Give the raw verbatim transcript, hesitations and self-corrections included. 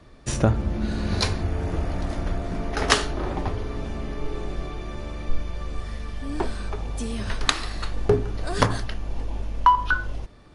Dio.